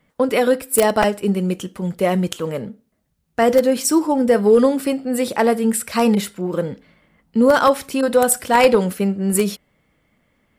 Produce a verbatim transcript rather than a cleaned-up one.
und er rückt sehr bald in den Mittelpunkt der Ermittlungen. Bei der Durchsuchung der Wohnung finden sich allerdings keine Spuren. Nur auf Theodors Kleidung finden sich